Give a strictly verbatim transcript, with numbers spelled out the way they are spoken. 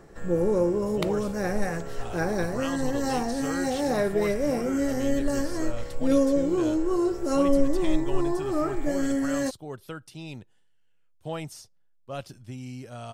twenty-two ten going into the fourth quarter. The Browns scored thirteen points, but the uh,